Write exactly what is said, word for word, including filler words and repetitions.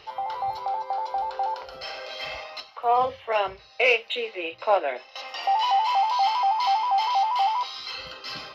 Call from A T V caller.